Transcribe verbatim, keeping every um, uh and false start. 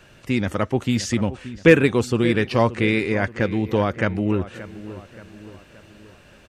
fra pochissimo per ricostruire ciò che è accaduto a Kabul.